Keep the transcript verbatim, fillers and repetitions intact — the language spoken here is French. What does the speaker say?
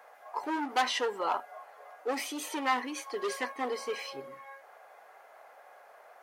Krombachowa, aussi scénariste de certains de ses films.